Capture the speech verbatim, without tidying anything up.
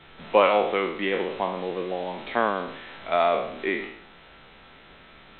but also be able to fund them over the long term. Uh, it,